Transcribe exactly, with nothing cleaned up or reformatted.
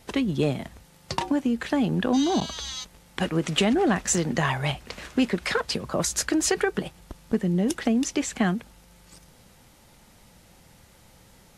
but a year, whether you claimed or not. But with General Accident Direct, we could cut your costs considerably with a no-claims discount.